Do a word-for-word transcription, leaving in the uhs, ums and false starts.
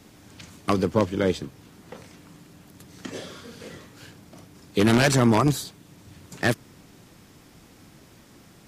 of the population. In a matter of months,